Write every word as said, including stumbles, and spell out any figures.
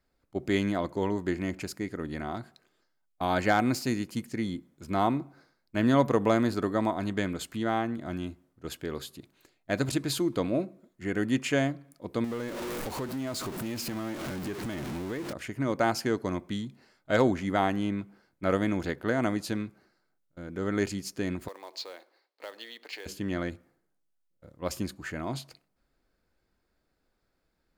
popíjení alkoholu v běžných českých rodinách. A žádné z těch dětí, které znám, nemělo problémy s drogama ani během dospívání, ani v dospělosti. Já to připisuju tomu, že rodiče o tom byli ochotní a schopni s těmi dětmi mluvit a všechny otázky o konopí a jeho užíváním na rovinu řekli a navíc jim dovedli říct ty informace pravdivý, protože s tím měli vlastní zkušenost.